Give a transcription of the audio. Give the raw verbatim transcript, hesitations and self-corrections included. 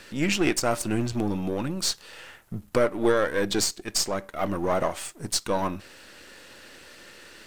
Usually it's afternoons more than mornings, but where it just, it's like I'm a write-off. It's gone.